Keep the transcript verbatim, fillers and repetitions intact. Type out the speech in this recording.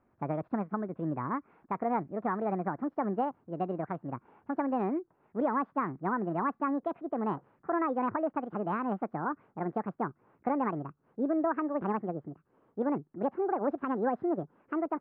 자, 저희가 추첨해서 선물도 드립니다. 자, 그러면 이렇게 마무리가 되면서 청취자 문제 이제 내드리도록 하겠습니다. 청취자 문제는 우리 영화시장, 영화 문제, 영화시장이 꽤 크기 때문에 코로나 이전에 헐리우드 스타들이 자주 내한을 했었죠. 여러분 기억하시죠? 그런데 말입니다. 이분도 한국을 다녀가신 적이 있습니다. 이분은 무려 천구백오십사 년 이월 십육일 한국적